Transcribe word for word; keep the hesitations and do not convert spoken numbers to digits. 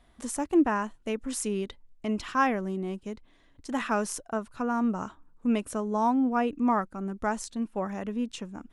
The second bath they proceed, entirely naked, to the house of Kalamba, who makes a long white mark on the breast and forehead of each of them,